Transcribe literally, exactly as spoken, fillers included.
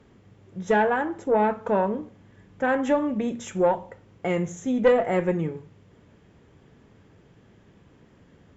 Jalan Tua Kong, Tanjong Beach Walk and Cedar Avenue